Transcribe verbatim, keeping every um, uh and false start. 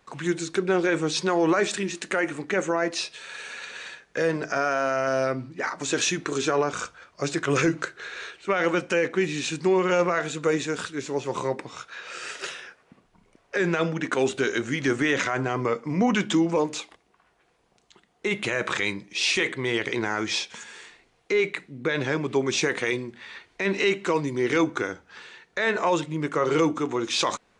Computers. Ik heb nog even snel een livestream zitten kijken van Kev Rides. En uh, ja, het was echt super gezellig. Hartstikke leuk. Ze waren met uh, Quincy Snor waren ze bezig. Dus dat was wel grappig. En nou moet ik als de wieder weer gaan naar mijn moeder toe. Want ik heb geen cheque meer in huis. Ik ben helemaal door mijn cheque heen. En ik kan niet meer roken. En als ik niet meer kan roken, word ik zacht.